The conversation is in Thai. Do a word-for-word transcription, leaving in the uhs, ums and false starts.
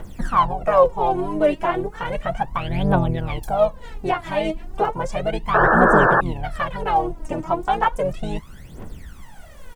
ค่ะพวกเราพร้อมบริการลูกค้าในครั้งถัดไปแน่นอนยังไงก็อยากให้กลับมาใช้บริการแล้วก็มาเจอกันอีกนะคะทางเราเตรียมพร้อมต้อนรับเต็มที่